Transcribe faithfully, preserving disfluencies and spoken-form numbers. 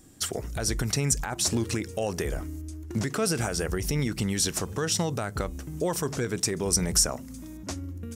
as it contains absolutely all data. Because it has everything, you can use it for personal backup or for pivot tables in Excel.